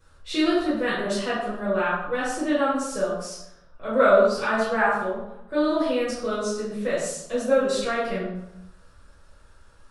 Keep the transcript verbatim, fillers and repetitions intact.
She lifted Ventnor's head from her lap, rested it on the silks, arose, eyes wrathful, her little hands closed in fists, as though to strike him.